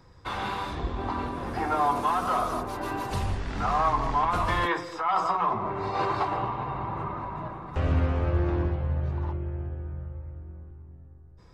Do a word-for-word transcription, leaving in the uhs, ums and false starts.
నా మాట నా మాటే శాసనం.